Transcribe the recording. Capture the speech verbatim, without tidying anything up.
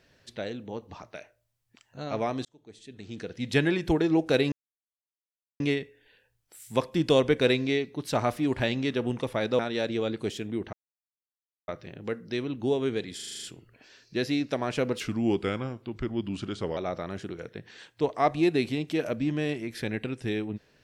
Style بہت بھاتا ہے, عوام اس کو کوشچن نہیں کرتی. جنرلی تھوڑے لوگ کریں گے, وقتی طور پہ کریں گے, کچھ صحافی اٹھائیں گے جب ان کا فائدہ ہو, یار یہ والے کوشچن بھی اٹھاتے ہیں, but they will go away very soon. جیسے ہی تماشا بس شروع ہوتا ہے نا تو پھر وہ دوسرے سوالات آنا شروع کرتے ہیں. تو آپ یہ دیکھیں کہ ابھی میں ایک سینیٹر تھے, ان